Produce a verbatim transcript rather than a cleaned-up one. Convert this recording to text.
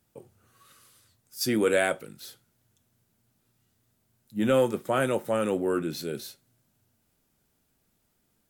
See what happens. You know, the final, final word is this.